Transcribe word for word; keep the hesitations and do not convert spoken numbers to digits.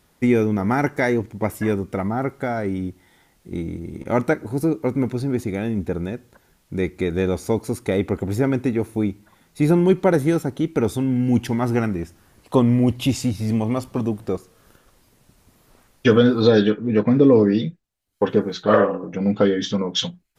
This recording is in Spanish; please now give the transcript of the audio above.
pasillo de una marca y otro pasillo de otra marca y, y ahorita justo ahorita me puse a investigar en internet de que de los Oxxos que hay, porque precisamente yo fui. Sí son muy parecidos aquí, pero son mucho más grandes, con muchísimos más productos. Yo, pen- o sea, yo, yo cuando lo vi, porque pues claro, yo nunca había visto un Oxxo.